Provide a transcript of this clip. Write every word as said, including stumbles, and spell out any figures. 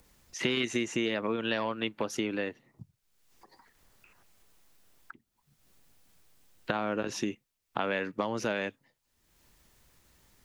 Sí, sí, sí, un león imposible, la verdad sí. A ver, vamos a ver.